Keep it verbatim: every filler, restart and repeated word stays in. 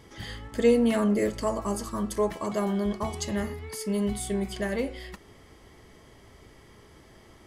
Pre-neandertal azıxantrop adamının alt çənəsinin sümükləri